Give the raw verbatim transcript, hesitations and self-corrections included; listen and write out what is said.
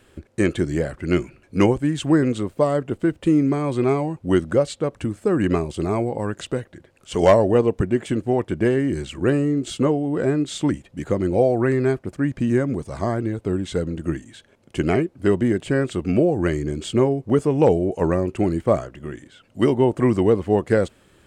into the afternoon. Northeast winds of five to fifteen miles an hour with gusts up to thirty miles an hour are expected. So our weather prediction for today is rain, snow, and sleet, becoming all rain after three p.m. with a high near thirty-seven degrees. Tonight, there'll be a chance of more rain and snow with a low around twenty-five degrees. We'll go through the weather forecast.